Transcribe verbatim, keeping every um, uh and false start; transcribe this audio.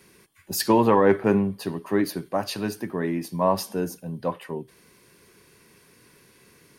The schools are open to recruits with bachelor's degrees, master's and doctoral degrees.